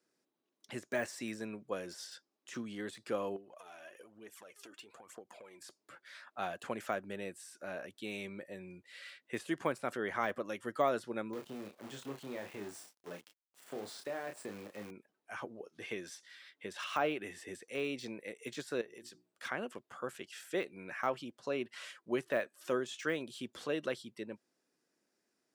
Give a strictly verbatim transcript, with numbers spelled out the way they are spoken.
his best season was two years ago uh, with like thirteen point four points, uh, twenty-five minutes uh, a game, and his three points not very high. But like regardless, when I'm looking, I'm just looking at his like full stats and and how, his his height, his his age, and it, it's just a it's kind of a perfect fit. And how he played with that third string, he played like he didn't